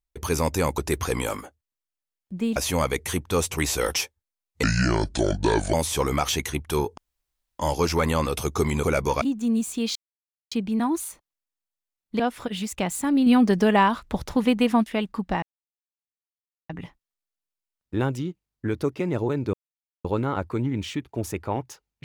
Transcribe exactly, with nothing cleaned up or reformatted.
est présenté en côté premium. Des avec Cryptost Research. Ayez un temps d'avance sur le marché crypto en rejoignant notre communauté collaborative. D'initier chez Binance. Les offre jusqu'à cinq millions de dollars pour trouver d'éventuels coupables. Lundi, le token R O N de Ronin a connu une chute conséquente,